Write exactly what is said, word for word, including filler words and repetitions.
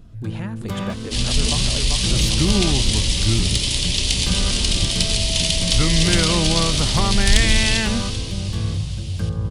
We half expected another box. The schools looked good. The mill was humming.